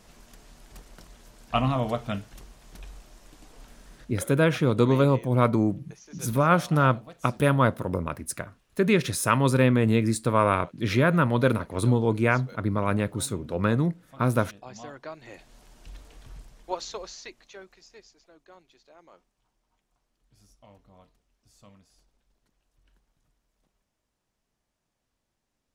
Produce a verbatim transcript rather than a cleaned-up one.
I don't have a weapon. Je z tedajšieho dobového pohľadu zvláštna a priamo aj problematická. Vtedy ešte samozrejme neexistovala žiadna moderná kozmológia, aby mala nejakú svoju doménu a zda...